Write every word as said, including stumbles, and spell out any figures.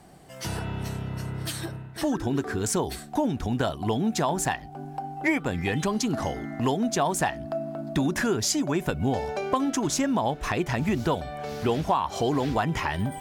不同的咳嗽，共同的龙角散。日本原装进口龙角散，独特细微粉末，帮助纤毛排痰运动，融化喉咙顽痰，